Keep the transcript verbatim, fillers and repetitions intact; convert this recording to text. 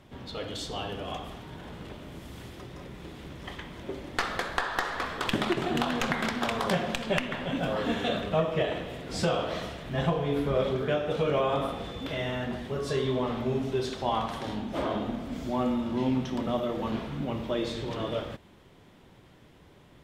So I just slide it off. Okay, so now we've, uh, we've got the hood off, and let's say you want to move this clock from, from one room to another, one, one place to another.